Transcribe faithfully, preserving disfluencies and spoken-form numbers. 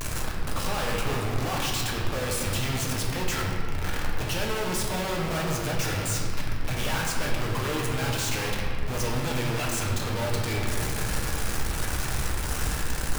Client would have blushed to embarrass the views of his patron. The general was followed by his veterans, and the aspect of a grave magistrate was a living lesson to the multitude.